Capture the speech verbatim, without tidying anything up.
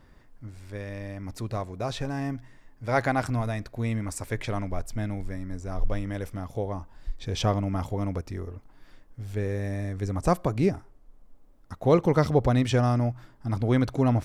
ומצאו את העבודה שלהם, ורק אנחנו עדיין תקועים עם הספק שלנו בעצמנו, ועם איזה ארבעים אלף מאחורה, שהשארנו מאחורינו בטיול. ו... וזה מצב פגיע. הכל כל כך בפנים שלנו, אנחנו רואים את כולם